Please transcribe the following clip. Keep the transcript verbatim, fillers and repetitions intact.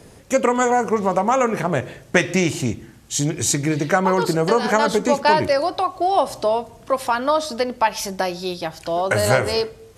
Και τρομερά κρούσματα. Μάλλον είχαμε πετύχει. Συγκριτικά με Όμως, όλη την Ευρώπη, είχαμε πετύχει. Να σου πω κάτι, πολύ. Εγώ το ακούω αυτό. Προφανώς δεν υπάρχει συνταγή γι' αυτό. Ε, δηλαδή,